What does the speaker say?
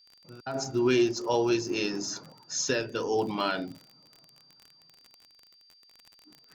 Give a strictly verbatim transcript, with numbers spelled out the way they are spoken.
That's the way it always is, said the old man.